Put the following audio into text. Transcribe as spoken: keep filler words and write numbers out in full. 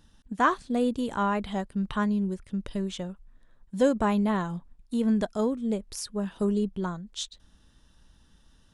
That lady eyed her companion with composure, though by now even the old lips were wholly blanched.